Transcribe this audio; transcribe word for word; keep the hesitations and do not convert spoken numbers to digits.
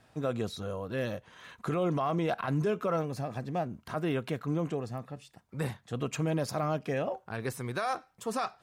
생각이었어요. 네. 그럴 마음이 안 될 거라는 생각하지만 다들 이렇게 긍정적으로 생각합시다. 네. 저도 초면에 사랑할게요. 알겠습니다. 초사